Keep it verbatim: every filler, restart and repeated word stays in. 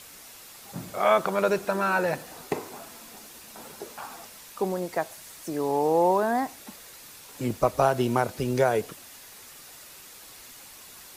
Oh, come l'ho detta male. Comunicazione. Il papà di Martin Guy.